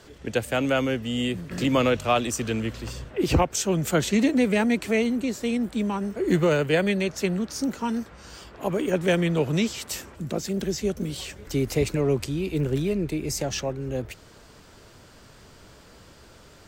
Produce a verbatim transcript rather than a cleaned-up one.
mit der Fernwärme. Wie klimaneutral ist sie denn wirklich? Ich habe schon verschiedene Wärmequellen gesehen, die man über Wärmenetze nutzen kann. Aber Erdwärme noch nicht. Und das interessiert mich. Die Technologie in Rien, die ist ja schon